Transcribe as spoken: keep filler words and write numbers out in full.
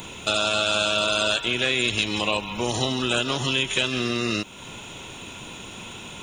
إليهم ربهم لنهلكن